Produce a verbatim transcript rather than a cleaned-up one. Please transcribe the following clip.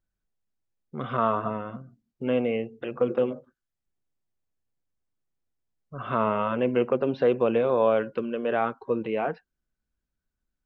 हाँ हाँ। नहीं नहीं बिल्कुल तुम, हाँ नहीं बिल्कुल तुम सही बोले हो, और तुमने मेरा आँख खोल दिया आज।